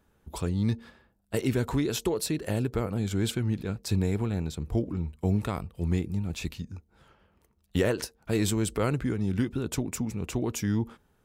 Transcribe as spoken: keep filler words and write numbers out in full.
Ukraine at evakuere stort set alle børn og S O S-familier til nabolande som Polen, Ungarn, Rumænien og Tjekkiet. I alt har S O S-børnebyerne i løbet af to tusind og toogtyve